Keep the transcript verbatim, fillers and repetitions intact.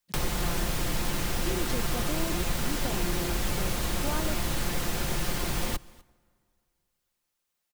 I ricercatori dipendono da quale